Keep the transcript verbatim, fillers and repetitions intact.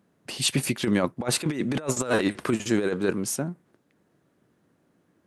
Hiçbir fikrim yok. Başka bir biraz daha ipucu verebilir misin?